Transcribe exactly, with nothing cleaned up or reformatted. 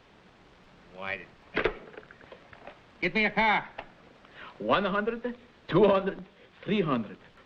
Why did... Get me a car. One hundred, two hundred, three hundred,